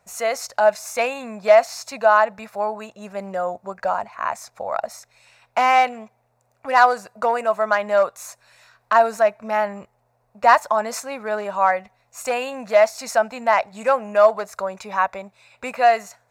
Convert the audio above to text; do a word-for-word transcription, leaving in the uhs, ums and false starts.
consist of saying yes to God before we even know what God has for us. And when I was going over my notes, I was like, man, that's honestly really hard. Saying yes to something that you don't know what's going to happen. Because